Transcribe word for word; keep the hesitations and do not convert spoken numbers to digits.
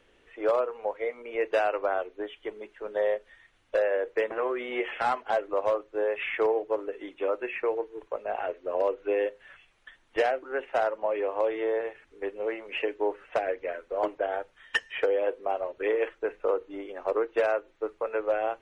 بسیار مهمیه در ورزش که میتونه به نوعی هم از لحاظ شغل ایجاد شغل بکنه، از لحاظ جذب سرمایه های به نوعی میشه گفت سرگردان در شاید منابع اقتصادی اینها رو جذب بکنه و